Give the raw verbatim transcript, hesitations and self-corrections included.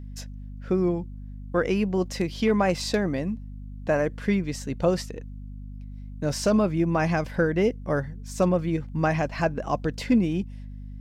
who were able to hear my sermon that I previously posted. Now, some of you might have heard it, or some of you might have had the opportunity